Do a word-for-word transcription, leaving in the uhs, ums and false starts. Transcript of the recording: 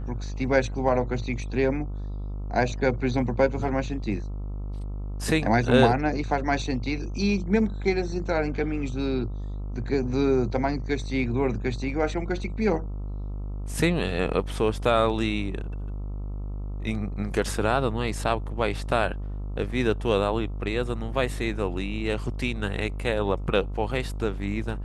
porque se tiveres que levar ao castigo extremo, acho que a prisão perpétua faz mais sentido. Sim, é mais humana uh... e faz mais sentido. E mesmo que queiras entrar em caminhos de, de, de, de tamanho de castigo, dor de castigo, eu acho que é um castigo pior. Sim, a pessoa está ali encarcerada, não é? E sabe que vai estar a vida toda ali presa, não vai sair dali, a rotina é aquela para, para o resto da vida.